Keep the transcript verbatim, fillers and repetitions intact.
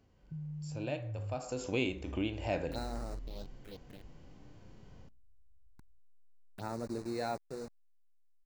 Select the fastest way to Green Heaven. हाँ समझ गए। हाँ मतलब कि आप